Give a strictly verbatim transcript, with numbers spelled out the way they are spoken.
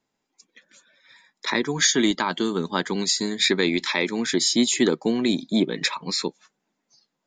台中市立大墩文化中心是位于台中市西区的公立艺文场所。